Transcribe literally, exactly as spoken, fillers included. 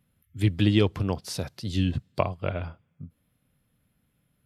vi blir på något sätt djupare